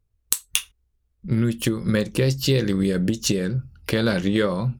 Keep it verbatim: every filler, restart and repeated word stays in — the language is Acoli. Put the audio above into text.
nucu med ki acel i wi abicel kelo aryo